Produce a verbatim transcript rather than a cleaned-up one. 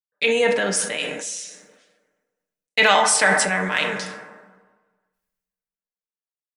any of those things. It all starts in our mind.